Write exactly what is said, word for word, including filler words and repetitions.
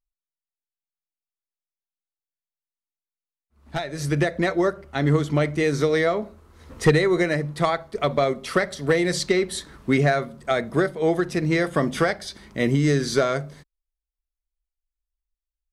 Hi, this is the Deck Network. I'm your host, Mike D'Azeglio. Today we're going to talk about Trex Rain Escapes. We have uh, Griff Overton here from Trex, and he is uh,